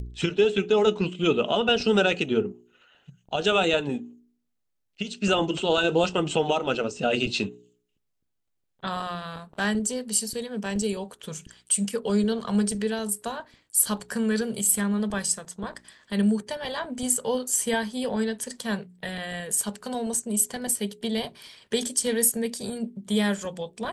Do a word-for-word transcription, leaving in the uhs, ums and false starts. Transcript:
Sürüklene sürüklene orada kurtuluyordu. Ama ben şunu merak ediyorum. Acaba yani hiçbir zaman bu olayla bulaşmayan bir son var mı acaba siyahi için? Aa, bence bir şey söyleyeyim mi? Bence yoktur. Çünkü oyunun amacı biraz da sapkınların isyanını başlatmak. Hani muhtemelen biz o siyahiyi oynatırken e, sapkın olmasını istemesek bile belki çevresindeki in- diğer robotlar